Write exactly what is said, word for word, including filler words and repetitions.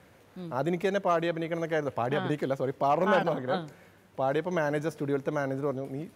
അതെനിക്ക് തന്നെ പാടി അഭിനയിക്കണം എന്നൊക്കെ ആയിരുന്നു. പാടി അഭിനയിക്കില്ല, സോറി, പാടണമെന്നായിരുന്നു ആഗ്രഹം. പാടിയപ്പോൾ മാനേജർ, സ്റ്റുഡിയോയിലത്തെ മാനേജർ പറഞ്ഞു, നീ